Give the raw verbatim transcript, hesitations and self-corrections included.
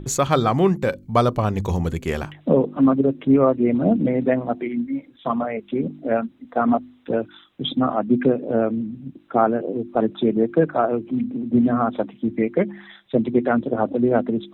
සහ ළමුන්ට බලපාන්නේ කොහොමද කියලා. ඔව් අමතර කියවාගේම මේ දැන් අපි ඉන්නේ සමයකේ ඉතාමත් උෂ්ණ අධික කාල පරිච්ඡේදයක දින හා සති කිහිපයක සෙන්ටිග්‍රේඩ් අංශ හතළිස් හතළිස්